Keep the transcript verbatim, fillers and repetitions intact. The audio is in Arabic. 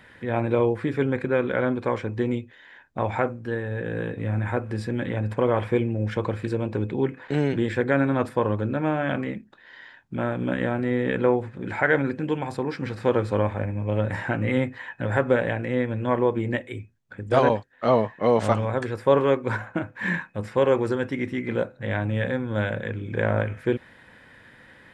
يعني لو في فيلم كده الإعلان بتاعه شدني، أو حد آه، يعني حد سمع يعني اتفرج على الفيلم وشكر فيه زي ما أنت بتقول، امم. بيشجعني إن أنا أتفرج. إنما يعني ما ما- يعني لو الحاجة من الاتنين دول ما حصلوش مش هتفرج صراحة. يعني ما بغ... يعني إيه، أنا بحب يعني إيه من النوع اللي هو بينقي، خد اه، بالك. اه، اه، أنا ما فاهمك. بحبش أتفرج أتفرج وزي ما تيجي تيجي، لأ يعني يا إما ال- الفيلم